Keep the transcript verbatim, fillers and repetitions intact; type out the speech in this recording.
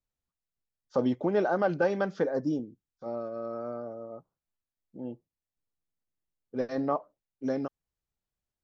فبيكون الامل دايما في القديم. ف مم. لان لان